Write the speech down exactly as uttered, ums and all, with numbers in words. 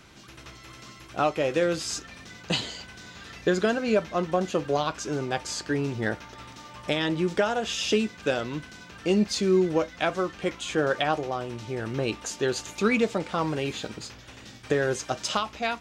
Okay, there's there's going to be a, a bunch of blocks in the next screen here, and you've got to shape them into whatever picture Adeline here makes. There's three different combinations. There's a top half